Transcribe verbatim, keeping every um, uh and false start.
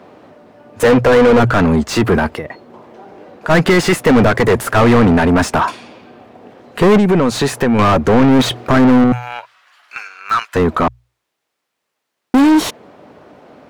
全体の中の一部だけ、会計システムだけで使うようになりました。経理部のシステムは導入失敗の、なんていうか、